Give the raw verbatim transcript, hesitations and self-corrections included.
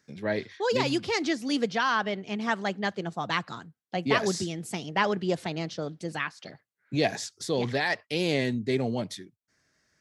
right? Well, yeah, Maybe. you can't just leave a job and, and have like nothing to fall back on. Like yes. that would be insane. That would be a financial disaster. Yes. So yeah. that, and they don't want to.